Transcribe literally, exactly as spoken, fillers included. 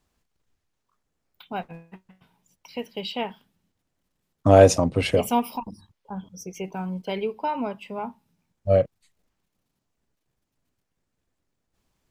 Ouais, c'est très très cher. Ouais, c'est un peu Et cher. c'est en France. Ah, je pensais que c'était en Italie ou quoi, moi, tu vois. Ouais.